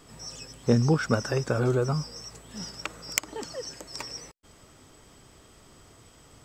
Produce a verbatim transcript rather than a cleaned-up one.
Il y a une mouche, ma tête, enlève le dent.